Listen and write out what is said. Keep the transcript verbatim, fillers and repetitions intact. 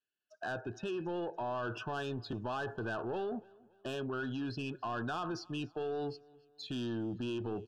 at the table are trying to vie for that role, and we're using our novice meeples to be able